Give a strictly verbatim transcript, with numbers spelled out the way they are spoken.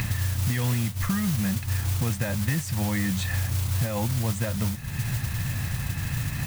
The only improvement was that this voyage held was that the